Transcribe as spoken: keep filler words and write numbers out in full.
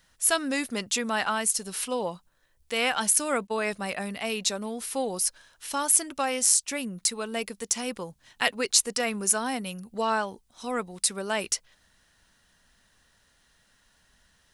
Some movement drew my eyes to the floor. There I saw a boy of my own age on all fours, fastened by a string to a leg of the table, at which the dame was ironing, while, horrible to relate,